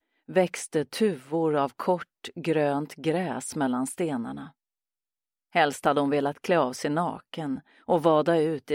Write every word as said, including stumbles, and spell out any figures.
växte tuvor av kort grönt gräs mellan stenarna. Helst hade hon velat klä av sig naken och vada ut i